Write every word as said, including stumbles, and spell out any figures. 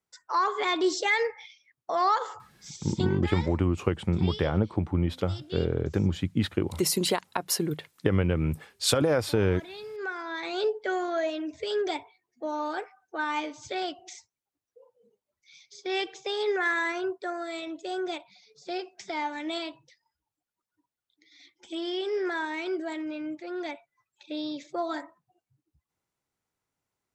of addition of single. Som bruger det udtryk, sådan moderne komponister, øh, den musik, I skriver. Det synes jeg absolut. Jamen, øhm, så lad os... Øh... In mind to in finger, four, five, six. Six in mind to in finger, six, seven, eight. Three in mind, one in finger, three, four.